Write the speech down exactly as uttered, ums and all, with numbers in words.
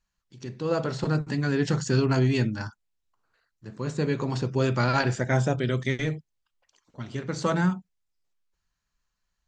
y que toda persona tenga derecho a acceder a una vivienda. Después se ve cómo se puede pagar esa casa, pero que cualquier persona